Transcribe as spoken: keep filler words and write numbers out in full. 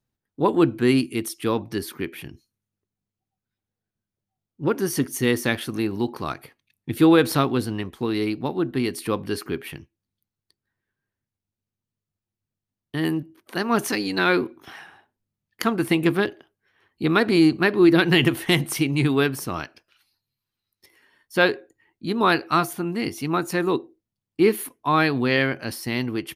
What would be its job description? What does success actually look like? If your website was an employee, what would be its job description? And they might say, you know, come to think of it, yeah, maybe maybe we don't need a fancy new website. So you might ask them this. You might say, look, if I wear a sandwich